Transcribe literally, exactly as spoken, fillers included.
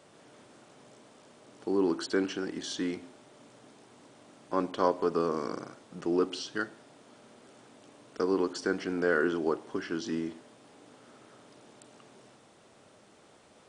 the little extension that you see on top of the, the lips here. That little extension there is what pushes the